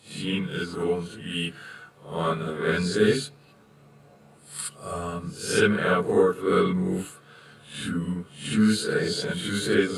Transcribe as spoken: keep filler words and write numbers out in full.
Theme is going to be on Wednesdays. Um, Sim Airport will move to Tuesdays, and Tuesdays